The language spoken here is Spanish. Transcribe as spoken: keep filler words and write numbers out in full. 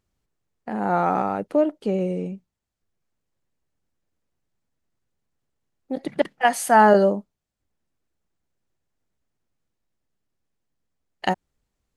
Ay, ¿por qué? No estoy casado.